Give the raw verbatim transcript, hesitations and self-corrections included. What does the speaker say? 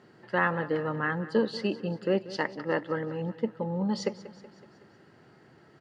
La trama del romanzo si intreccia gradualmente come una sequenza.